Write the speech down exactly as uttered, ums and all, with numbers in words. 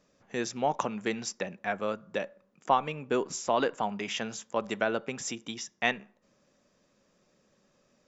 He is more convinced than ever that farming builds solid foundations for developing cities and